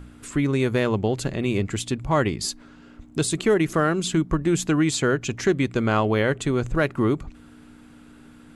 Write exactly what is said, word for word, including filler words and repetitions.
freely available to any interested parties. The security firms who produce the research attribute the malware to a threat group